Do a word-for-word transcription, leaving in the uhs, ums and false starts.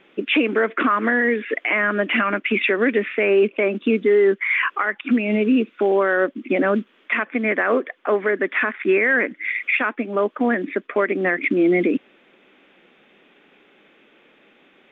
Chamber of Commerce and the town of Peace River to say thank you to our community for, you know, toughing it out over the tough year and shopping local and supporting their community.